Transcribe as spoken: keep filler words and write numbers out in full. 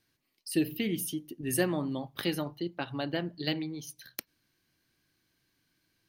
se félicite des amendements présentés par Madame la ministre.